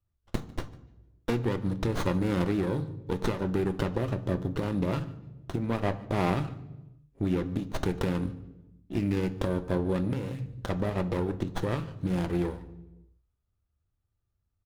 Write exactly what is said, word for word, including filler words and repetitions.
Ot matooka me aryo ocako bedo kabaka pa Buganda ki mwaka apar wiye abic keken inge to pa wone kabaka Daudi Chwa me aryo.